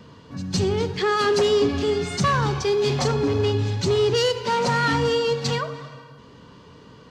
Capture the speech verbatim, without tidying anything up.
थामी थी साजन तुमने मेरी कलाई क्यों?